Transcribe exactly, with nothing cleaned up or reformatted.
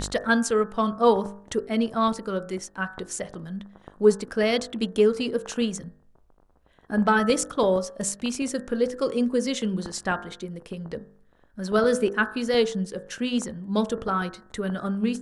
to answer upon oath to any article of this Act of Settlement was declared to be guilty of treason, and by this clause a species of political inquisition was established in the kingdom, as well as the accusations of treason multiplied to an unreasonable